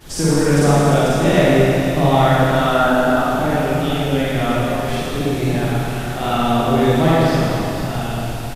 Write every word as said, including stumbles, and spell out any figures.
So we're going to talk about today are uh, kind of dealing uh, partnership that we have uh, with Microsoft.